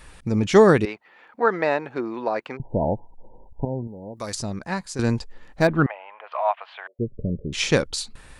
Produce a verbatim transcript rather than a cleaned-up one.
The majority were men who, like himself, by some accident, had remained as officers of country ships.